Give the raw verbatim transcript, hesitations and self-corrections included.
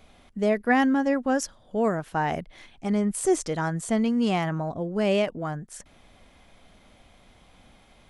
Their grandmother was horrified and insisted on sending the animal away at once.